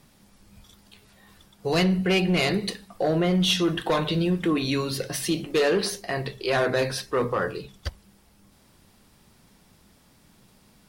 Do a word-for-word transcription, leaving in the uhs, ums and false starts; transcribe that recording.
When pregnant, women should continue to use seat belts and airbags properly.